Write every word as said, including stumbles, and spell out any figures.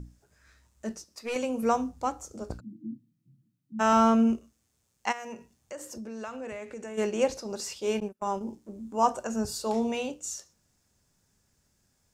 het tweelingvlampad. Dat um, en is het belangrijk dat je leert onderscheiden van wat is een soulmate